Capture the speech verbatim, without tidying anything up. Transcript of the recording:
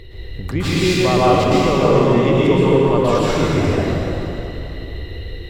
গ্রীষ্মের বাবা